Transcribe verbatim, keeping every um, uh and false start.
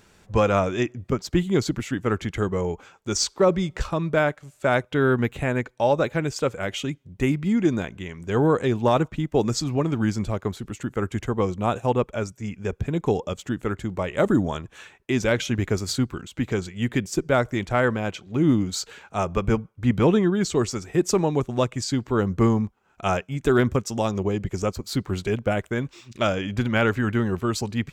But uh, it, but speaking of Super Street Fighter two Turbo, the scrubby comeback factor mechanic, all that kind of stuff actually debuted in that game. There were a lot of people, and this is one of the reasons how come Super Street Fighter two Turbo is not held up as the, the pinnacle of Street Fighter two by everyone, is actually because of supers. Because you could sit back the entire match, lose, uh, but be, be building your resources, hit someone with a lucky super, and boom, Uh, eat their inputs along the way, because that's what supers did back then. Uh, it didn't matter if you were doing reversal D P